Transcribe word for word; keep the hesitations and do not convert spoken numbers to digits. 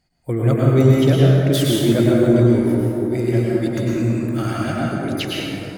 Olunaku lw'enkya tusuubira kumanyiivu okubeera ku bitundu ana ku buli kikumi.